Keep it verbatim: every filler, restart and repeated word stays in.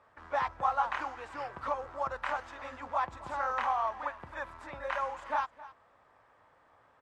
Back while I do this, cold water touch it and you watch it turn hard. With fifteen of those cops.